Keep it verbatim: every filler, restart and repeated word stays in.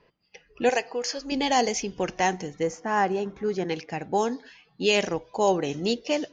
Los recursos minerales importantes de esta área incluyen el carbón, hierro, cobre, níquel,